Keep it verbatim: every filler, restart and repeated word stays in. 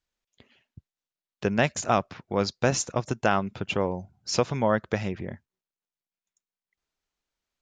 The next up was Best of the Down Patrol: Sophomoric Behavior.